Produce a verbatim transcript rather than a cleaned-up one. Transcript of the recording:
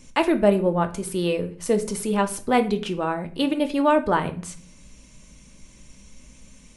Everybody will want to see you, so as to see how splendid you are, even if you are blind.